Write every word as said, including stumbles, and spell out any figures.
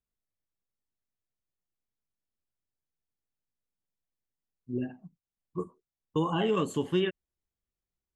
لا، هو ايوه صوفيا.